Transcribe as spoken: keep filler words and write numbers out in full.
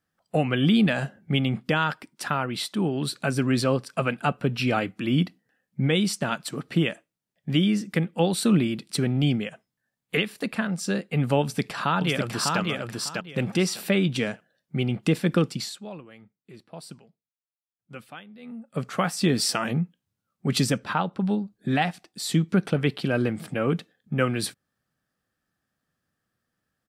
or melena, meaning dark, tarry stools as a result of an upper G I bleed, may start to appear. These can also lead to anemia. If the cancer involves the cardia of the stomach, of the stomach then dysphagia, meaning difficulty swallowing, is possible. The finding of Troisier's sign, which is a palpable left supraclavicular lymph node known as